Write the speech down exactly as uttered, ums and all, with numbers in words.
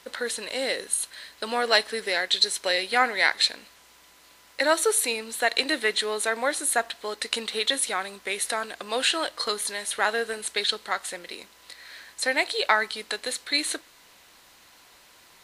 the person is, the more likely they are to display a yawn reaction. It also seems that individuals are more susceptible to contagious yawning based on emotional closeness rather than spatial proximity. Sarnecki argued that this presupposes